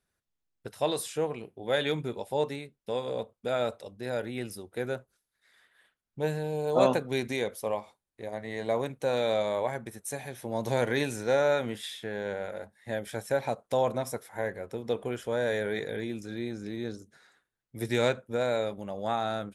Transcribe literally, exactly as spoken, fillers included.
بتخلص الشغل وباقي اليوم بيبقى فاضي، تقعد بقى تقضيها ريلز وكده. ب- وقتك اه. بيضيع بصراحة. يعني لو انت واحد بتتسحل في موضوع الريلز ده، مش يعني مش هتلحق تطور نفسك في حاجة، هتفضل كل شوية ري- ريلز ريلز ريلز، فيديوهات بقى منوعة.